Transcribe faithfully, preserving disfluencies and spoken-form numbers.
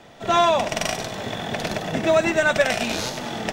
Itu wali dan apa lagi?